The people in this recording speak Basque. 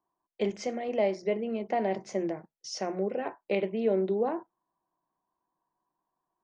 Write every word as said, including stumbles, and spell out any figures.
Eltze maila ezberdinetan hartzen da: samurra, erdi hondua...